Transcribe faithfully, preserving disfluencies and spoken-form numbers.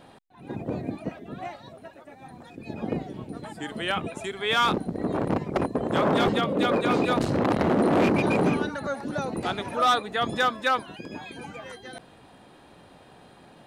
Sirvia, Sirvia. Jump, jump, jump, jump, jump, jump. Anda pulau, jump, jump, jump.